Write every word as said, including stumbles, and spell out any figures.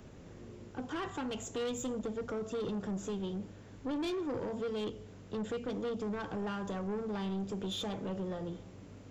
Apart from experiencing difficulty in conceiving, women who ovulate infrequently do not allow their womb lining to be shed regularly.